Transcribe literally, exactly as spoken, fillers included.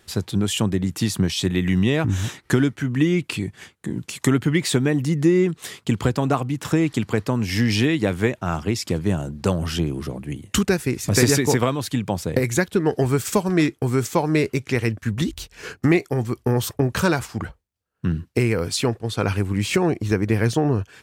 cette notion d'élitisme chez les Lumières, mmh. que le public, que, que le public se mêle d'idées, qu'il prétende arbitrer, qu'il prétende juger. Il y avait un risque, il y avait un danger aujourd'hui. Tout à fait. C'est, c'est, c'est vraiment ce qu'il pensait. Exactement. On veut former, on veut former, éclairer le public, mais on veut, on, on craint la foule. Mmh. Et euh, si on pense à la Révolution, ils avaient des raisons